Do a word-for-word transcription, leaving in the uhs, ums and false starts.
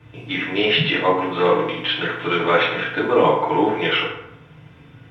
I w mieście ogród zoologiczny, który właśnie w tym roku również